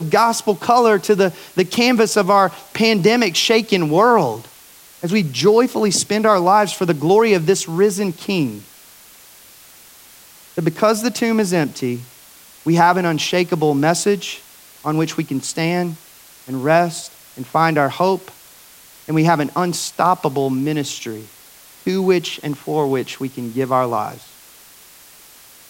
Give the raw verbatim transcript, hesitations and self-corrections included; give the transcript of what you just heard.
gospel color to the, the canvas of our pandemic-shaken world as we joyfully spend our lives for the glory of this risen King. That because the tomb is empty, we have an unshakable message on which we can stand and rest and find our hope. And we have an unstoppable ministry to which and for which we can give our lives.